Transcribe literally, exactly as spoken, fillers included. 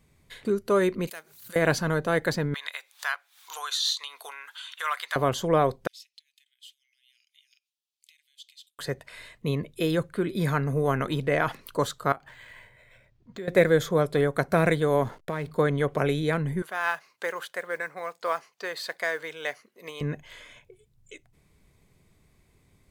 Kyllä toi, mitä Veera sanoit aikaisemmin, että voisi niin kuin jollakin tavalla sulauttaa terveyskeskukset, niin ei ole kyllä ihan huono idea, koska työterveyshuolto, joka tarjoaa paikoin jopa liian hyvää perusterveydenhuoltoa töissä käyville, niin